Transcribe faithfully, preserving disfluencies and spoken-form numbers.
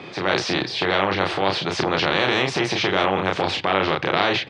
se, vai, se chegarão os reforços da segunda janela, nem sei se chegarão reforços para as laterais.